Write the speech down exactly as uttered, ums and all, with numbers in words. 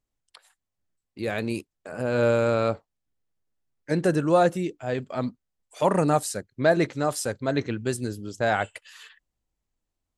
يعني آه انت دلوقتي هيبقى حر نفسك، ملك نفسك، ملك البيزنس بتاعك.